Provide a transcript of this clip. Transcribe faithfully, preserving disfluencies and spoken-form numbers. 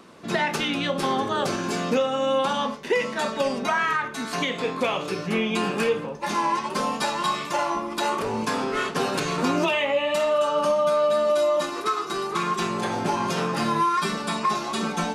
Back to your mother, uh, pick up a rock and skip across the Green River.